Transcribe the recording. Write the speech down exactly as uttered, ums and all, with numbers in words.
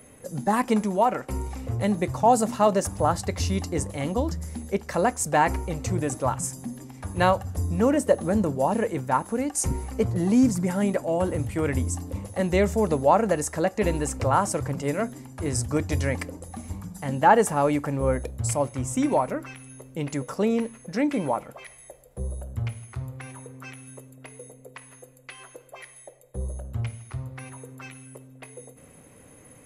back into water. And because of how this plastic sheet is angled, it collects back into this glass. Now, notice that when the water evaporates, it leaves behind all impurities, and therefore the water that is collected in this glass or container is good to drink. And that is how you convert salty seawater into clean drinking water.